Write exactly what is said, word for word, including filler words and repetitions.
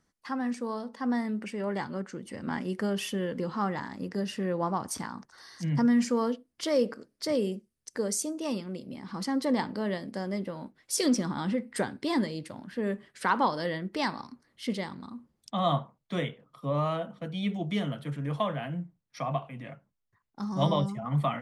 他们说他们不是有两个主角嘛，一个是刘昊然，一个是王宝强。他嗯们说这个这一个新电影里面，好像这两个人的那种性情好像是转变的一种，是耍宝的人变了，是这样吗？啊，对，和和第一部变了，就是刘昊然耍宝一点儿，王宝哦，强反而。